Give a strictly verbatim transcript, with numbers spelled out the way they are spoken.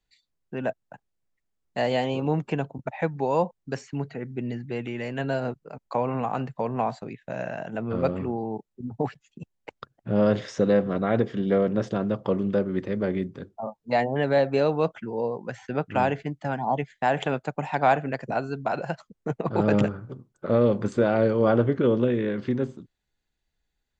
لا. آه، يعني ممكن اكون بحبه اه بس متعب بالنسبه لي، لان انا قولون عندي قولون عصبي، فلما اه. باكله بيموتني. اه ألف سلامة. أنا عارف ال- الناس اللي عندها القولون ده بيتعبها جدا. آه، يعني انا بقى بقى باكله اه بس باكله، مم. عارف انت، وانا عارف عارف لما بتاكل حاجه وعارف انك هتعذب بعدها. هو ده. اه اه بس ع- وعلى فكرة والله في ناس